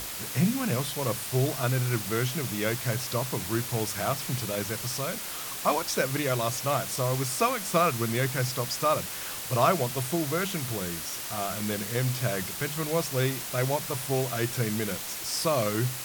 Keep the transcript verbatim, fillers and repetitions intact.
Anyone else want a full unedited version of the OK Stop of RuPaul's House from today's episode? I watched that video last night, so I was so excited when the OK Stop started. But I want the full version, please. Uh, and then M tagged Benjamin Wasley, they want the full eighteen minutes. So